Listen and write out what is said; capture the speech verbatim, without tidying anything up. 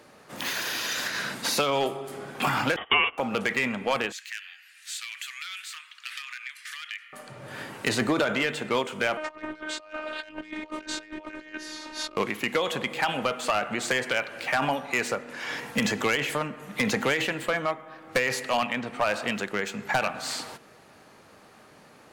So let's start from the beginning. What is Camel? So to learn something about a new project, it's a good idea to go to their website and say what it is. So if you go to the Camel website, we say that Camel is an integration integration framework based on enterprise integration patterns.